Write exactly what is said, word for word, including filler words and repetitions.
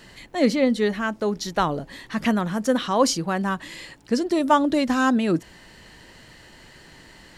那有些人觉得他都知道了，他看到了，他真的好喜欢他，可是对方对他没有